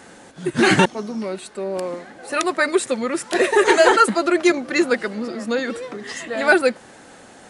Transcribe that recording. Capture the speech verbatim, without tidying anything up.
Подумают, что... Все равно поймут, что мы русские. Нас по другим признакам узнают. Неважно,